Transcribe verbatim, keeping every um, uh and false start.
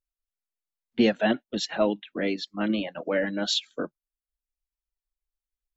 The event was held to raise money and awareness for